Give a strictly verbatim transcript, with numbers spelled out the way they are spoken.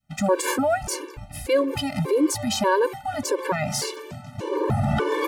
George Floyd, filmpje wint speciale Pulitzerprijs.